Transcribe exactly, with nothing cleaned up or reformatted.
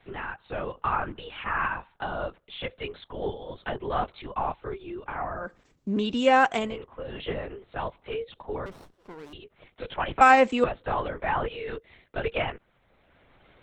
So on behalf of Shifting Schools, I'd love to offer you our Media and Inclusion self-paced course free. It's a twenty-five U S dollar value, but again,